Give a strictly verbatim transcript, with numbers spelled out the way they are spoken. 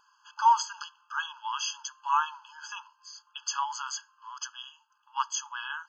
We're constantly brainwashed into buying new things. It tells us who to be, what to wear,